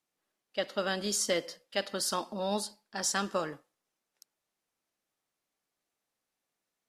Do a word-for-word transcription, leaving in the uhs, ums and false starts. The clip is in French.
quatre-vingt-dix-sept, quatre cent onze à Saint-Paul